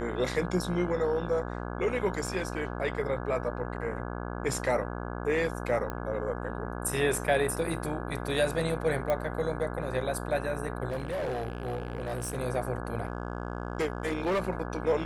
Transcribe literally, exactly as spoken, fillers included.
la gente es muy buena onda. Lo único que sí es que hay que traer plata porque es caro. Es caro, la verdad, Cancún. Sí, es carísimo. ¿Y tú, y tú ya has venido, por ejemplo, acá a Colombia a conocer las playas de Colombia o, o, o no has tenido esa fortuna? Tengo la fortuna,